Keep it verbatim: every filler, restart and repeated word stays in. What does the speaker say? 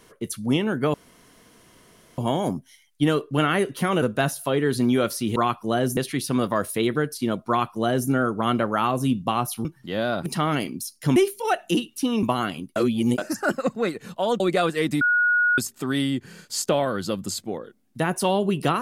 It's win or go home. You know, when I counted the best fighters in U F C Brock Lesnar history, some of our favorites, you know, Brock Lesnar, Ronda Rousey, Boss, yeah, times they fought eighteen bind. Oh, you need wait, all we got was eighteen. Was three stars of the sport. That's all we got.